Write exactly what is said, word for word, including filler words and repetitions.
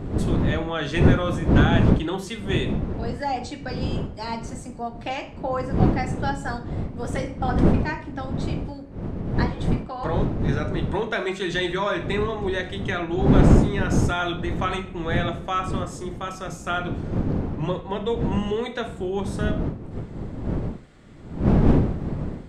Isso é uma generosidade que não se vê. Pois é, tipo, ele ah, disse assim, qualquer coisa, qualquer situação, vocês podem ficar aqui. Então, tipo, a gente ficou... Pronto, exatamente. Prontamente ele já enviou, olha, tem uma mulher aqui que aluga assim, assado, falem com ela, façam assim, façam assado. Mandou muita força.